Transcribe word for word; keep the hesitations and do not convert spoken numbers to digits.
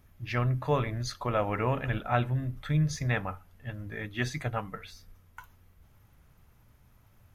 John Collins colaboró en el álbum Twin Cinema en The Jessica Numbers.